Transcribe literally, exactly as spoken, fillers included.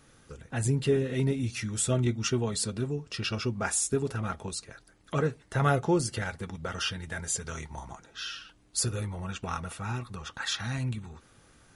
داره. از اینکه عین ایکیوسان یه گوشه وایساده و چشاشو بسته و تمرکز کرده. آره تمرکز کرده بود برای شنیدن صدای مامانش. صدای مامانش با همه فرق داشت، قشنگ بود.